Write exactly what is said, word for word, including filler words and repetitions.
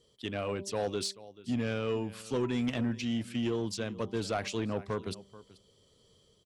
you know, it's all this, you know, floating energy fields, and but there's actually no purpose.